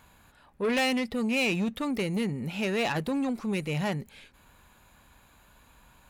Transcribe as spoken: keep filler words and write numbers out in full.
온라인을 통해 유통되는 해외 아동용품에 대한